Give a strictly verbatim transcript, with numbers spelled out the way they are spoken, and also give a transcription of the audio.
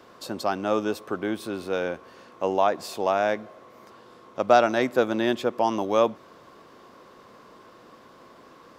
Since I know this produces a, a light slag, about an eighth of an inch up on the weld.